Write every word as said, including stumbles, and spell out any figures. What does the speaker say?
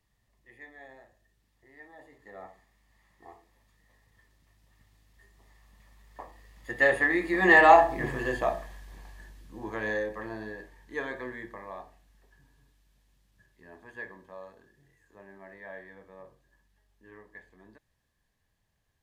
Je me, je me assistais là. Moi. C'était celui qui venait là, il faisait ça. Ou il y avait que lui par là. Il en faisait comme ça, dans les mariages, il y avait pas des orchestres.